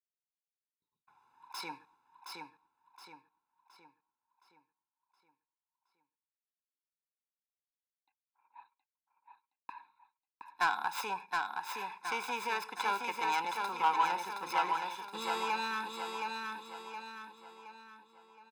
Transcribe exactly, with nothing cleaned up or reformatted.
Sí, sí, sí, sí, sí, sí, sí. Ah, sí, ah, sí, sí, sí, se ha escuchado que tenían estos vagones especiales y...